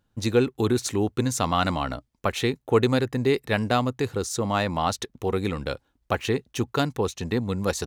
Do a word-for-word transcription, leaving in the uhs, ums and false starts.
ജികൾ ഒരു സ്ലൂപ്പിന് സമാനമാണ്, പക്ഷേ കൊടിമരത്തിന്റെ രണ്ടാമത്തെ ഹ്രസ്വമായ മാസ്റ്റ് പുറകിലുണ്ട്, പക്ഷേ ചുക്കാൻ പോസ്റ്റിന്റെ മുൻവശത്ത്.